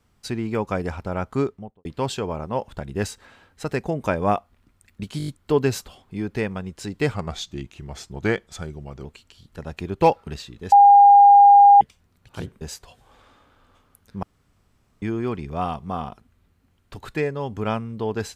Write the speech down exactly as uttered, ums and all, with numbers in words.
ツリー業界で働く元井と塩原のふたりです。さて今回はリキッドですというテーマについて話していきますので、最後までお聞きいただけると嬉しいです。リキッドですと、まあ、いうよりは、まあ、特定のブランドです